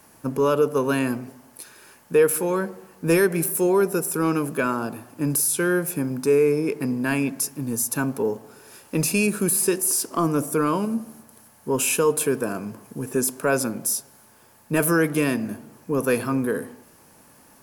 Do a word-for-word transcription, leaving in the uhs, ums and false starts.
the blood of the Lamb. Therefore, they are before the throne of God, and serve him day and night in his temple. And he who sits on the throne will shelter them with his presence. Never again will they hunger.